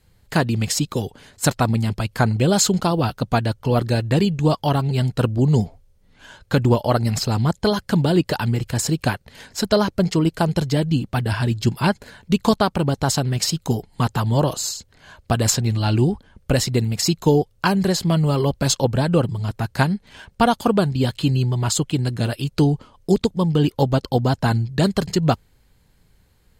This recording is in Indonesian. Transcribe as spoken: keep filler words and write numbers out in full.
di Meksiko, serta menyampaikan belasungkawa kepada keluarga dari dua orang yang terbunuh. Kedua orang yang selamat telah kembali ke Amerika Serikat setelah penculikan terjadi pada hari Jumat di kota perbatasan Meksiko, Matamoros. Pada Senin lalu, Presiden Meksiko Andrés Manuel López Obrador mengatakan para korban diyakini memasuki negara itu untuk membeli obat-obatan dan terjebak